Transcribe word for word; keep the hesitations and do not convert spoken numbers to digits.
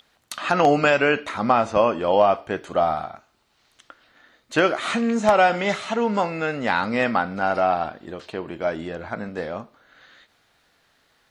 한 오매를 담아서 여호와 앞에 두라. 즉 한 사람이 하루 먹는 양의 만나라, 이렇게 우리가 이해를 하는데요.